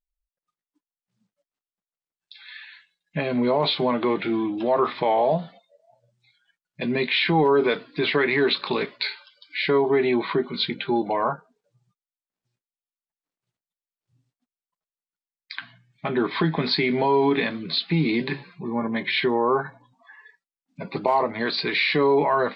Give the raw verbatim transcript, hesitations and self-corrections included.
And we also want to go to waterfall and make sure that this right here is clicked. Show radio frequency toolbar. Under frequency, mode, and speed, we want to make sure at the bottom here it says show R F